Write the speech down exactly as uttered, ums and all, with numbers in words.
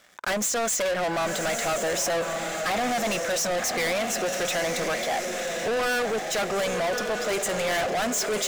I'm still a stay-at-home mom to my toddler, so I don't have any personal experience with returning to work yet, or with juggling multiple plates in the air at once, which